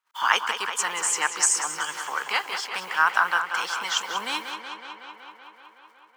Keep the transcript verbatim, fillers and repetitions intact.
Heute gibt es eine sehr besondere Folge. Ich bin gerade an der Technischen Uni